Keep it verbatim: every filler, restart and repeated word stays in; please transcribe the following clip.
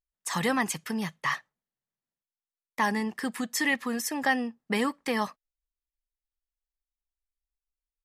저렴한 제품이었다. 나는 그 부츠를 본 순간 매혹되어